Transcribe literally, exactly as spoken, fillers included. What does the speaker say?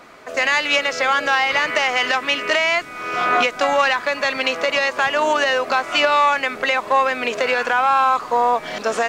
Nacional viene llevando adelante desde el dos mil tres y estuvo la gente del Ministerio de Salud, de Educación, Empleo Joven, Ministerio de Trabajo. Entonces